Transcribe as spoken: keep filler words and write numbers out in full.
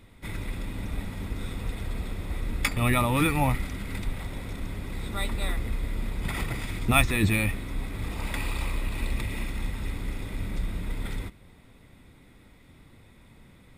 And we got a little bit more. It's right there. Nice, A J.